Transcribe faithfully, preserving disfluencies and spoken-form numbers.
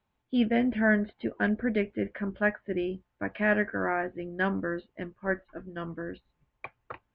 He then turns to unpredicted complexity by categorizing numbers and parts of numbers.